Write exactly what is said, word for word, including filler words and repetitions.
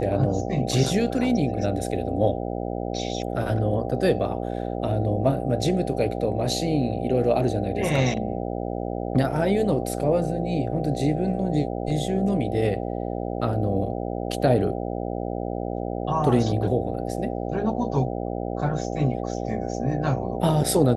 で、あの自重トレーニングなんですけれども、あの例えばあの、まま、ジムとか行くとマシーンいろいろあるじゃないですか。ああいうのを使わずに本当自分の自重のみであの鍛えるトレーニング方法なんですね。それのことをカルステニックスっていうんですね。なるほど。ああ、そうなんです。